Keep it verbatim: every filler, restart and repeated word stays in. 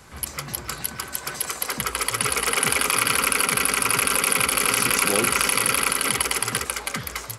six volts.